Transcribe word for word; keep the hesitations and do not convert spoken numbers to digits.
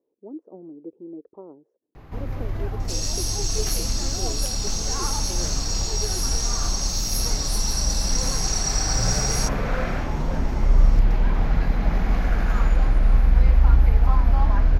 Once only did he make pause. Let us say give it to